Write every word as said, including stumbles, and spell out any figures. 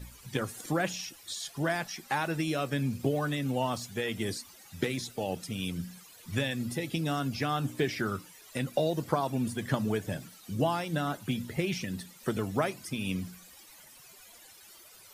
They're fresh, scratch out of the oven, born in Las Vegas baseball team than taking on John Fisher and all the problems that come with him. Why not be patient for the right team